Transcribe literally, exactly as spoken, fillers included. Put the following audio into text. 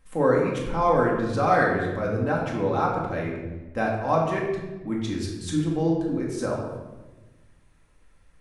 For each power desires by the natural appetite that object which is suitable to itself.